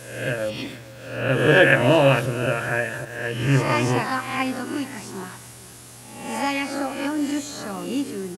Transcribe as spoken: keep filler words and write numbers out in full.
司会社が拝読いたします。イザヤ書よんじゅっ章にじゅうに。